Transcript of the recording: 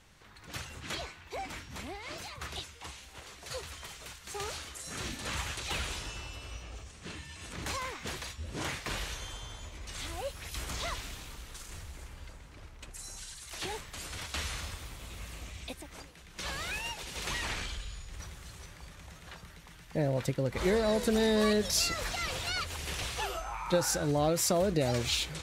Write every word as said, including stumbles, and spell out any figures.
And we'll take a look at your ultimate. Just a lot of solid damage.